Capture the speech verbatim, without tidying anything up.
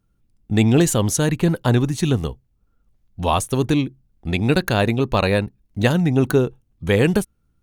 നിങ്ങളെ സംസാരിക്കാൻ അനുവദിച്ചില്ലെന്നോ? വാസ്തവത്തിൽ, നിങ്ങടെ കാര്യങ്ങൾ പറയാൻ ഞാൻ നിങ്ങൾക്ക് വേണ്ട